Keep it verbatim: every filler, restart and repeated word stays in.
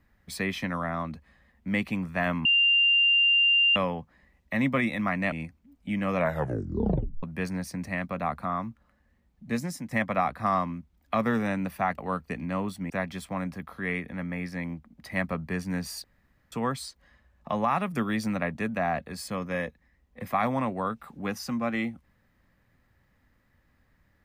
conversation around making them. So anybody in my net, you know that I have a business in tampa dot com. business in tampa dot com, other than the fact that work that knows me, I just wanted to create an amazing Tampa business source. A lot of the reason that I did that is so that if I want to work with somebody